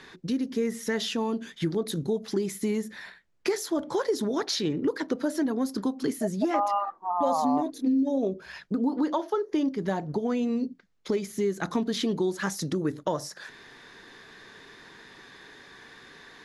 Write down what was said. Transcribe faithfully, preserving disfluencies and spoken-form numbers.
D D K's session, you want to go places. Guess what? God is watching. Look at the person that wants to go places yet does not know. We, we often think that going places, accomplishing goals has to do with us.